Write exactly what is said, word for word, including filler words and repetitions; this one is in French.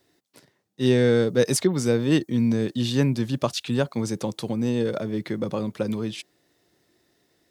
Et heu, bah, est-ce que vous avez une hygiène de vie particulière quand vous êtes en tournée, heu, avec, heu, bah, par exemple la nourriture?